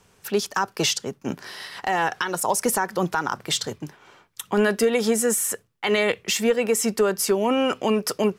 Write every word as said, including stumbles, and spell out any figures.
Pflicht abgestritten, äh, anders ausgesagt und dann abgestritten. Und natürlich ist es eine schwierige Situation und, und